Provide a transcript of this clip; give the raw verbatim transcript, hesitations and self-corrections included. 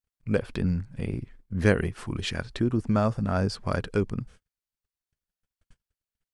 left in a very foolish attitude with mouth and eyes wide open.